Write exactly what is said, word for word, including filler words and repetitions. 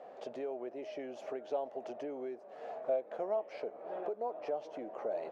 to deal with issues, for example, to do with uh, corruption, but not just Ukraine.